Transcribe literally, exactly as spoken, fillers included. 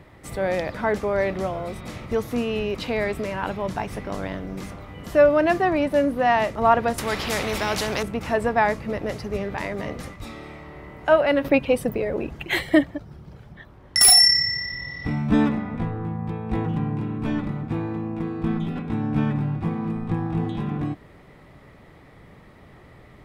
Or cardboard rolls. You'll see chairs made out of old bicycle rims. So one of the reasons that a lot of us work here at New Belgium is because of our commitment to the environment. Oh, and a free case of beer a week.